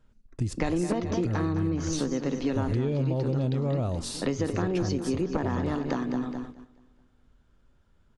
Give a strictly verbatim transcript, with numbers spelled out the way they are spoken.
Galimberti ha ammesso di aver violato un diritto d'autore, riservandosi di riparare al danno.